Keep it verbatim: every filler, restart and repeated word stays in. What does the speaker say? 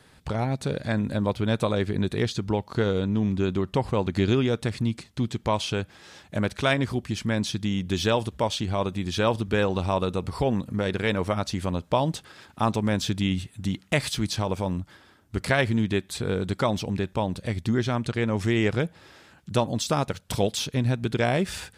praten. En, en wat we net al even in het eerste blok uh, noemden, door toch wel de guerrilla-techniek toe te passen. En met kleine groepjes mensen die dezelfde passie hadden, die dezelfde beelden hadden. Dat begon bij de renovatie van het pand. Een aantal mensen die, die echt zoiets hadden van, we krijgen nu dit, uh, de kans om dit pand echt duurzaam te renoveren. Dan ontstaat er trots in het bedrijf.